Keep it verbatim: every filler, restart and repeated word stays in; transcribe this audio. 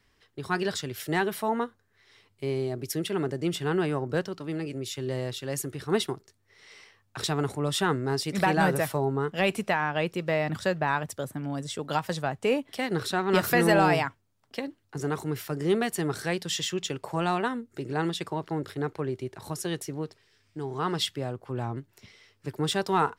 אני יכולה להגיד לך שלפני הרפורמה, הביצועים של המדדים שלנו היו הרבה יותר טובים, נגיד, משל ה-אס אנד פי חמש מאות. עכשיו אנחנו לא שם, מאז שהתחילה הרפורמה. ראיתי, ראיתי, אני חושבת בארץ פרסמו איזשהו גרף השוואתי. כן, עכשיו אנחנו... יפה זה לא היה. כן, אז אנחנו מפגרים בעצם אחרי התאוששות של כל העולם, בגלל מה שקורה פה מבחינה פוליטית, החוסר יציבות נורא משפיע על כולם, וכמו שאת רואה,